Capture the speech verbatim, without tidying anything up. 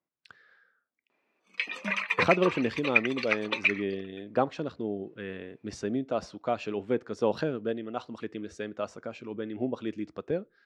אחד הדברים שאני הכי מאמין בהם זה גם כשאנחנו אה, מסיימים תעסוקה של עובד כזה או אחר, בין אם אנחנו מחליטים לסיים את העסקה שלו, בין אם הוא מחליט להתפטר,